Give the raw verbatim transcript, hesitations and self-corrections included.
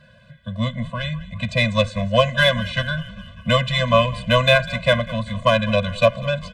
They're gluten-free, it contains less than one gram of sugar, no G M Os, no nasty chemicals you'll find in other supplements,